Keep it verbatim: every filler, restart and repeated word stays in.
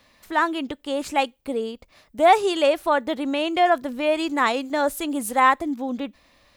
flung into cage-like grate. There he lay for the remainder of the weary night, nursing his wrath and wounded